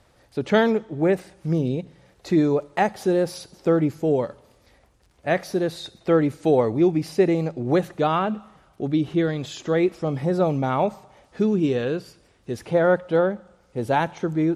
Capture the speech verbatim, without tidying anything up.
So turn with me to Exodus thirty-four. Exodus thirty-four. We will be sitting with God. We'll be hearing straight from His own mouth who He is, His character, His attributes,